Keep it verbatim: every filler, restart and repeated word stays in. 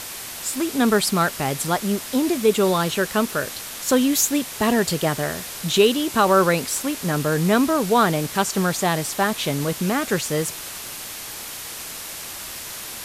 Sleep Number smart beds let you individualize your comfort, so you sleep better together. J D Power ranks Sleep Number number one in customer satisfaction with mattresses